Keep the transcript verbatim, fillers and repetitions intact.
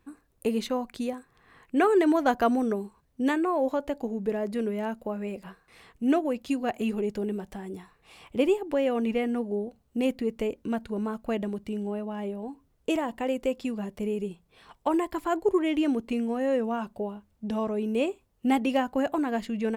ĩgĩcokia, no nĩ mũthaka mũno na no ũhote kũhumbĩra njũnũ yakwa wega. Nũgũ ikiuga ĩihũrĩtwo nĩ matanya. Rĩrĩa mbwe yonire nũgũ nĩ ĩtuĩte matua ma kwenda mũting'oe wayo, ĩrakarĩte ĩkiuga atĩrĩrĩ, ona kaba ngururĩrie mũting'oe ũyũ wakwa ndoro-inĩ na ndigakũhe ona gacunjĩ